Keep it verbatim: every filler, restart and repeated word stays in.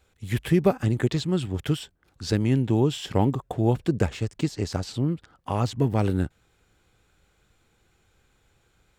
یُتھُے بہٕ انہِ گٔٹس منٛز ووتھُس زمیٖن دوز سرٛۄنگ، خوف تہٕ دہشت کس احساسس منٛز آس بہٕ ولنہٕ۔